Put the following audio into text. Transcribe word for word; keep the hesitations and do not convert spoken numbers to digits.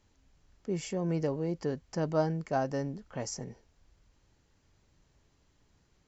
please show me the way to Teban Garden Crescent